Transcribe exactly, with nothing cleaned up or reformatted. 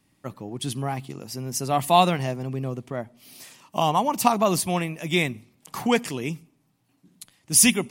miracle, which is miraculous. And it says, our Father in heaven, and we know the prayer. Um, I want to talk about this morning, again, quickly, the secret